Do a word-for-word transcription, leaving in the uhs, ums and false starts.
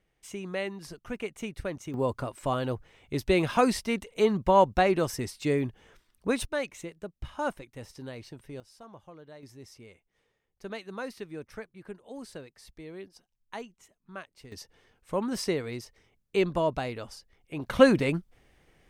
The Men's Cricket T twenty World Cup final is being hosted in Barbados this June, which makes it the perfect destination for your summer holidays this year. To make the most of your trip, you can also experience eight matches from the series in Barbados, including